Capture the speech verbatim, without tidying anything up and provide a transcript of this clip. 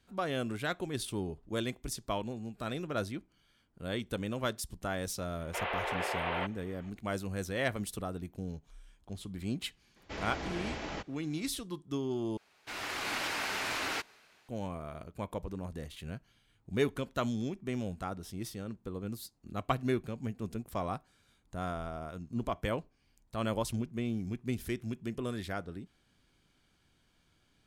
Baiano já começou, o elenco principal não, não tá nem no Brasil, né? E também não vai disputar essa, essa parte inicial ainda, é muito mais um reserva misturado ali com, com sub vinte. Tá? E o início do... do... Com, a, com a Copa do Nordeste, né? O meio-campo tá muito bem montado, assim, esse ano, pelo menos na parte do meio-campo, a gente não tem o que falar, tá no papel, tá um negócio muito bem, muito bem feito, muito bem planejado ali.